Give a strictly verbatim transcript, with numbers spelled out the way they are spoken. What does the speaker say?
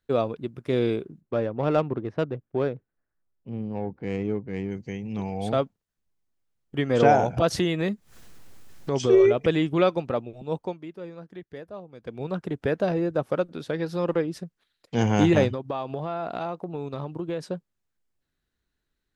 Que, va- que vayamos a las hamburguesas después. Mm, ok, ok, ok, O no. sea, O primero vamos sea, para cine, nos vemos sí. la película, compramos unos combitos y unas crispetas, o metemos unas crispetas ahí desde afuera, tú sabes que eso nos revisa. Ajá, Y de ahí ajá. nos vamos a, a comer unas hamburguesas.